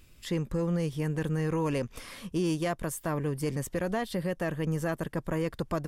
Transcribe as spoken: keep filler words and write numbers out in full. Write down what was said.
чым пэўныя гендерныя ролі. І я прадстаўлю ўдзельніц перадачы, гэта арганізатарка праекту «Под